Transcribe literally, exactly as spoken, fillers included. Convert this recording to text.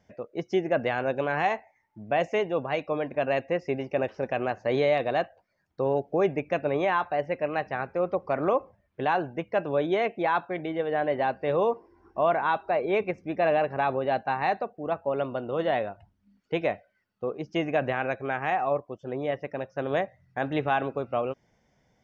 तो इस चीज़ का ध्यान रखना है। वैसे जो भाई कमेंट कर रहे थे सीरीज कनेक्शन करना सही है या गलत, तो कोई दिक्कत नहीं है, आप ऐसे करना चाहते हो तो कर लो। फिलहाल दिक्कत वही है कि आप डीजे बजाने जाते हो और आपका एक स्पीकर अगर ख़राब हो जाता है तो पूरा कॉलम बंद हो जाएगा, ठीक है। तो इस चीज़ का ध्यान रखना है और कुछ नहीं है ऐसे कनेक्शन में। एम्पलीफायर में कोई प्रॉब्लम